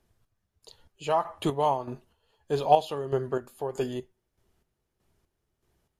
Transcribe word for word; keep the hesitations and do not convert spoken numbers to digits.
Jacques Toubon is also remembered for the